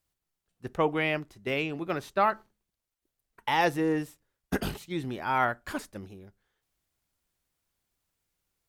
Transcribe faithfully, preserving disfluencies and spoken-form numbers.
the program today, and we're going to start, as is, excuse me, our custom here,